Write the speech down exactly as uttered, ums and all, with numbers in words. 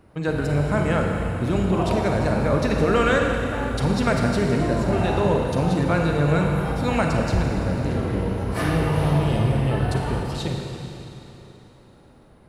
자들 생각하면 그 정도로 차이가 나지 않을까. 어쨌든 결론은 정시만 잘 치면 됩니다. 서울대도 정시 일반 전형은 수능만 잘 치면 됩니다. 수능이 영향이 어차피 훨씬